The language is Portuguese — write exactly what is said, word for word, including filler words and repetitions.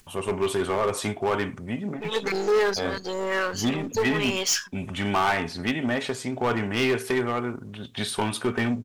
Só sobrou seis horas, cinco horas e vira e mexe. Meu Deus, é, meu Deus, vira, muito vira, isso. Demais. Vira e mexe a cinco horas e meia, seis horas de, de sonos que eu tenho